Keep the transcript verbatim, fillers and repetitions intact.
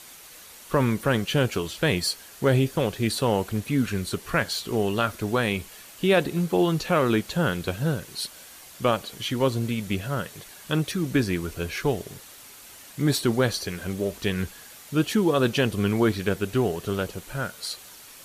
From Frank Churchill's face, where he thought he saw confusion suppressed or laughed away, he had involuntarily turned to hers. But she was indeed behind, and too busy with her shawl. Mister Weston had walked in. The two other gentlemen waited at the door to let her pass.